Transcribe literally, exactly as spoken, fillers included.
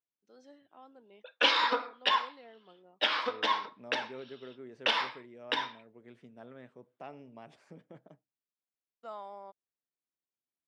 Entonces abandoné. No, no quería leer el manga. Eh, no, yo, yo creo que hubiese preferido abandonar porque el final me dejó tan mal. No.